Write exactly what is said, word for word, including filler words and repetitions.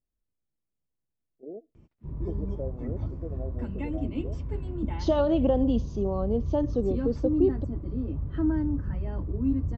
건강기능 식품입니다. 시아온이 grandissimo, nel senso che questo qui